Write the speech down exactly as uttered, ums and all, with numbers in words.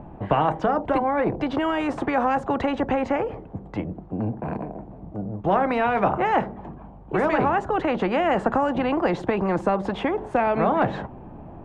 Bathtub? Don't did, worry. Did you know I used to be a high school teacher, P T? Did... Blow me over. Yeah. Used really? to be a high school teacher, yeah. Psychology and English, speaking of substitutes. Um, right.